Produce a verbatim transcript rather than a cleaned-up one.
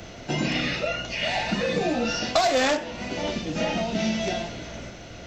Oh yeah?